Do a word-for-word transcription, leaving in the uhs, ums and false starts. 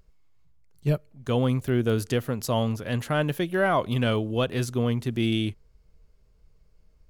Yep. Going through those different songs and trying to figure out, you know, what is going to be